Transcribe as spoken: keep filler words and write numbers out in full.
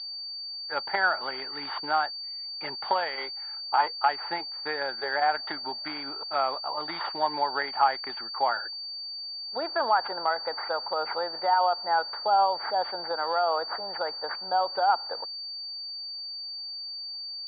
apparently, at least not in play. I, I think the, their attitude will be uh, at least one more rate hike is required. We've been watching the markets so closely. The Dow up now twelve sessions in a row. It seems like this melt up that we're